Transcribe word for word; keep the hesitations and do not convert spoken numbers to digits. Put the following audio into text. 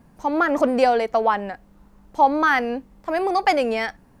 เพราะมันคนเดียวเลยตะวันอะเพราะมันทำให้มึงต้องเป็นอย่างเงี้ย